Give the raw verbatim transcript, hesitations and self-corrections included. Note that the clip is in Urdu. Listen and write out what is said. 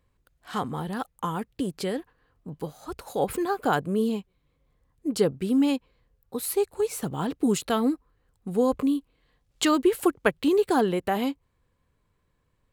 ہمارا آرٹ ٹیچر بہت خوفناک آدمی ہے۔ جب بھی میں اس سے کوئی سوال پوچھتا ہوں وہ اپنی چوبی فٹ پٹی نکال لیتا ہے۔